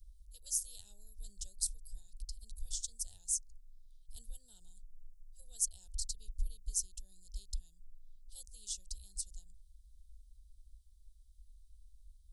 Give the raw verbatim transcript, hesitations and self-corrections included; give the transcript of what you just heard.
It was the hour when jokes were cracked and questions asked, and when Mamma, who was apt to be pretty busy during the daytime, had leisure to answer them.